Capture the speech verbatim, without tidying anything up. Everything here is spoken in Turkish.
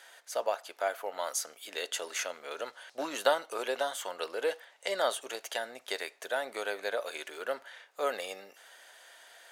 Sabahki performansım ile çalışamıyorum. Bu yüzden öğleden sonraları en az üretkenlik gerektiren görevlere ayırıyorum. Örneğin